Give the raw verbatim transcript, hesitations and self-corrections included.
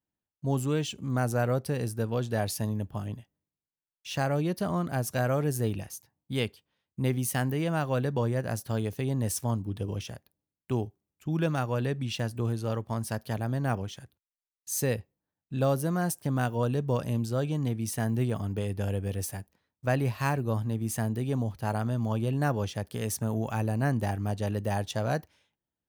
موضوعش مضرات ازدواج در سنین پایینه. شرایط آن از قرار ذیل است. یک، نویسنده مقاله باید از طایفه نسوان بوده باشد. دو، طول مقاله بیش از دو هزار و پانصد کلمه نباشد. سه، لازم است که مقاله با امضای نویسنده آن به اداره برسد، ولی هرگاه نویسنده محترم مایل نباشد که اسم او علنا در مجله درج شود،